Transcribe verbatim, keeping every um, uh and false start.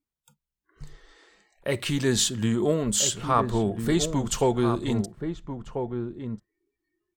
Achilles Lyons har på Facebook trukket en, Facebook trukket en